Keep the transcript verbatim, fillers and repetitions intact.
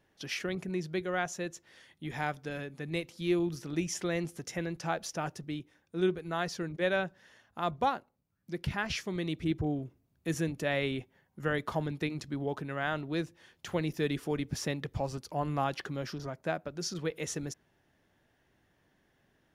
to shrink in these bigger assets. You have the, the net yields, the lease lengths, the tenant types start to be a little bit nicer and better. Uh, but the cash for many people isn't a very common thing to be walking around with twenty, thirty, forty percent deposits on large commercials like that. But this is where S M S